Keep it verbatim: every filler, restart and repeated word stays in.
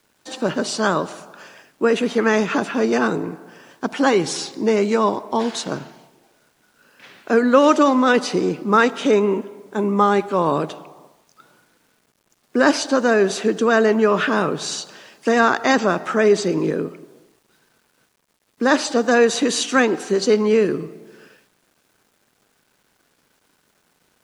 For herself, where she may have her young, a place near your altar. O Lord Almighty, my King and my God, blessed are those who dwell in your house. They are ever praising you. Blessed are those whose strength is in you.